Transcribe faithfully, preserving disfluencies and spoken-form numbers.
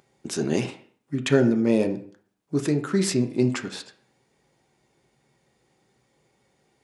Zane, returned the man with increasing interest.